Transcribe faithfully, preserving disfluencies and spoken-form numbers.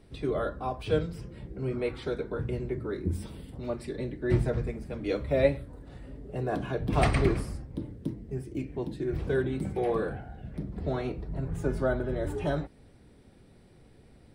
to our options and we make sure that we're in degrees. And once you're in degrees, everything's gonna be okay. And that hypotenuse is equal to thirty-four point, and it says round to the nearest tenth.